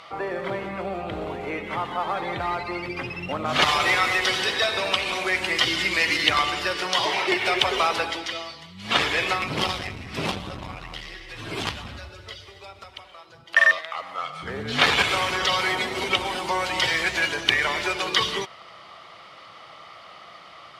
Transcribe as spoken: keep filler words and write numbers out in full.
ਮੈਨੂੰ ਹੇਠਾਂ ਸਾਰੇ ਨਾ ਦੇ ਉਹਨਾਂ ਸਾਰਿਆਂ ਦੇ ਵਿੱਚ ਜਦੋਂ ਮੈਨੂੰ ਵੇਖੇਗੀ ਮੇਰੀ ਯਾਦ ਜਦੋਂ ਆਉਗੀ ਤਾਂ ਪਤਾ ਲੱਗੂਗਾ ਮੇਰੇ ਨਾਮ ਸਾਰੇ ਮੇਰੇ ਨਾਲੇ ਨਾਲੇ ਨੀ ਤੂੰ ਲਾਉਣ ਵਾਲੀ ਇਹ ਦਿਲ ਤੇਰਾ ਜਦੋਂ ਟੁੱਟੂ